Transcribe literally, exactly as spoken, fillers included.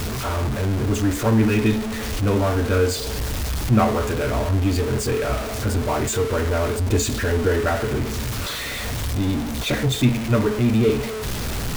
um, and it was reformulated. No longer does, not worth it at all. I'm using it as a, uh, as a body soap right now. It's disappearing very rapidly. The Check and Speak number eighty-eight.